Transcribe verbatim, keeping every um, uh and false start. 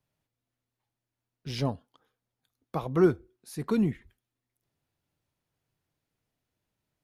Jean. — Parbleu ! c'est connu.